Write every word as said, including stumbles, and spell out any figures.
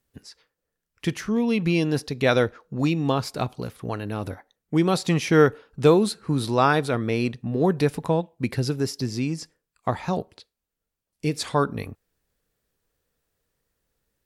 To truly be in this together, we must uplift one another. We must ensure those whose lives are made more difficult because of this disease are helped. It's heartening